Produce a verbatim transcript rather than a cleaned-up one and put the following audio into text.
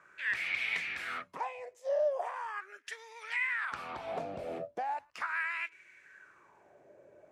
Playing too hard and too loud. Bad kind.